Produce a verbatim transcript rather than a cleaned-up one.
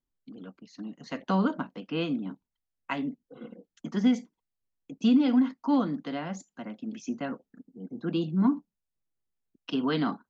de lo que son, o sea, todo es más pequeño. Hay, entonces, tiene algunas contras para quien visita de turismo, que bueno,